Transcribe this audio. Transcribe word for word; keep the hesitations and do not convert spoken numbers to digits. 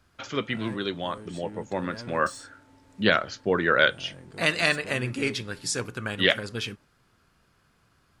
for the people who really want the more performance, more, yeah, sportier edge. And, and, and engaging, like you said, with the manual yeah. transmission.